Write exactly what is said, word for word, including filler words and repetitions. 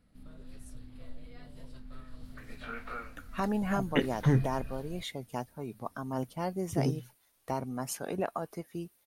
همین هم باید درباره شرکت‌هایی با عملکرد ضعیف در مسائل عاطفی